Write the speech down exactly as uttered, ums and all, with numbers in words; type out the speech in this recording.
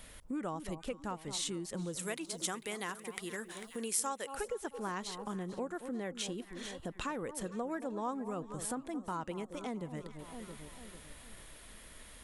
Rudolph had kicked off his shoes and was ready to jump in after Peter when he saw that, quick as a flash, on an order from their chief, the pirates had lowered a long rope with something bobbing at the end of it.